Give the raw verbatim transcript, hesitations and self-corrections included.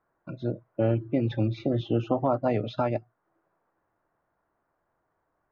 打字而变成现实说话带有沙哑。